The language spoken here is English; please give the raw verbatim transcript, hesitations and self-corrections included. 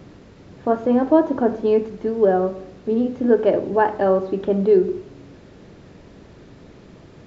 for Singapore to continue to do well we need to look at what else we can do